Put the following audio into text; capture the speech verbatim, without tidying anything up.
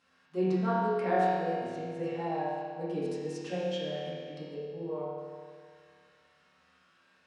They do not look carefully at the things they have or give to the stranger in pity they pour.